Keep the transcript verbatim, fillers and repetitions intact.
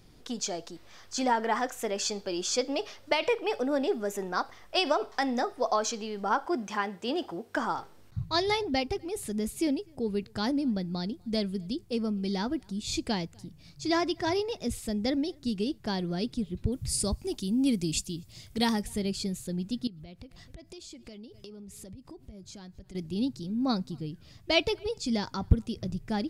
की जाएगी। जिला ग्राहक संरक्षण परिषद में बैठक में उन्होंने वजन माप एवं अन्न व औषधि विभाग को ध्यान देने को कहा। ऑनलाइन बैठक में सदस्यों ने कोविड काल में मनमानी, दर वृद्धि एवं मिलावट की शिकायत की। जिलाधिकारी ने इस संदर्भ में की गई कार्रवाई की रिपोर्ट सौंपने के निर्देश दिए। ग्राहक संरक्षण समिति की बैठक प्रत्यक्ष करने एवं सभी को पहचान पत्र देने की मांग की गई। बैठक में जिला आपूर्ति अधिकारी